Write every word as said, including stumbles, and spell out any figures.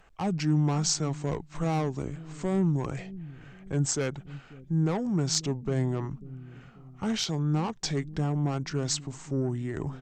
I drew myself up proudly, firmly, and said, "No, Mister Bingham, I shall not take down my dress before you.